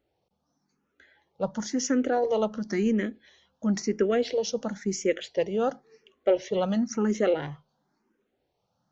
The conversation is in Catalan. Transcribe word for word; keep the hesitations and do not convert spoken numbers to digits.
La porció central de la proteïna constitueix la superfície exterior del filament flagel·lar.